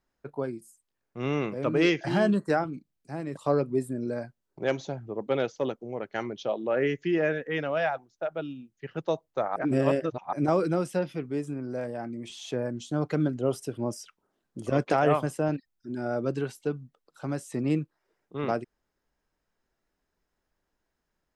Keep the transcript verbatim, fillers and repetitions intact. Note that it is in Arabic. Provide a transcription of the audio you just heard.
كويس. امم طب فاهمني؟ ايه في هانت يا عم، هانت اتخرج باذن الله. يا مسهل، ربنا ييسر لك امورك يا عم ان شاء الله. ايه في ايه نوايا على المستقبل؟ في خطط يعني ن- غض ناوي ناوي اسافر باذن الله، يعني مش مش ناوي اكمل دراستي في مصر. زي ما انت اوكي عارف اه. مثلا، انا بدرس طب خمس سنين. امم بعد